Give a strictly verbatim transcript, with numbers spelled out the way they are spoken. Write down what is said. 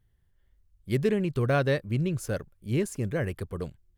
எதிர் அணி தொடாத வின்னிங் சர்வ் ஏஸ் என்று அழைக்கப்படும்.